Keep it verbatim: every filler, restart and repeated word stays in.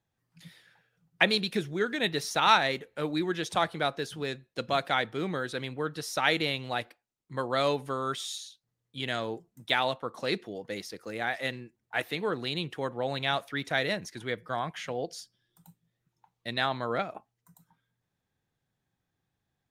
I mean, because we're going to decide, uh, we were just talking about this with the Buckeye Boomers. I mean, we're deciding like Moreau versus, you know, Gallup or Claypool, basically. I, and I think we're leaning toward rolling out three tight ends because we have Gronk, Schultz, and now Moreau.